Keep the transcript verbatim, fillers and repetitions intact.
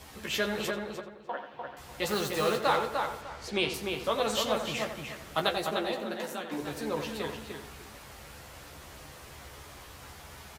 Причем, если же сделали так, смесь, смесь, то она разрешена в пищу. Однако, несмотря на это, наказание мудрецы нарушители.